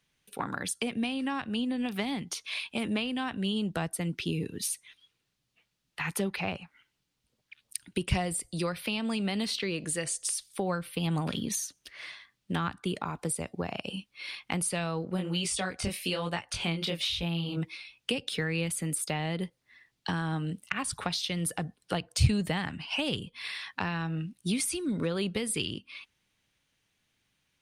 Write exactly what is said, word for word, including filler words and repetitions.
formers. It may not mean an event. It may not mean butts and pews. That's okay. Because your family ministry exists for families, not the opposite way. And so when we start to feel that tinge of shame, get curious instead. Um, ask questions uh, like to them. Hey, um, you seem really busy.